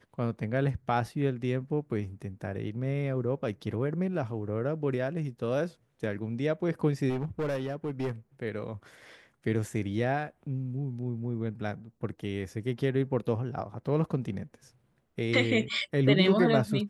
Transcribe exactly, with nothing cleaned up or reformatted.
Cuando tenga el espacio y el tiempo, pues intentaré irme a Europa y quiero verme las auroras boreales y todo eso. Si algún día pues coincidimos por allá, pues bien, pero, pero sería un muy, muy, muy buen plan, porque sé que quiero ir por todos lados, a todos los continentes. Eh, el único Tenemos que me el asusta